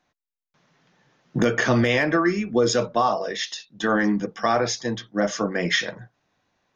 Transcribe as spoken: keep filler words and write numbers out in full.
The commandery was abolished during the Protestant Reformation.